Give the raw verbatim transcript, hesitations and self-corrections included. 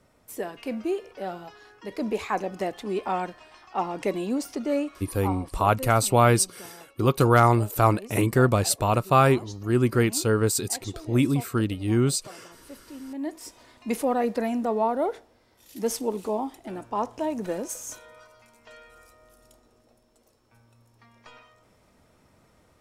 Could be uh, there could be Halab that we are uh, gonna use today. Anything uh, podcast wise, we looked around, found Anchor by Spotify. Really great service. It's completely free to use. fifteen minutes before I drain the water, this will go in a pot like this.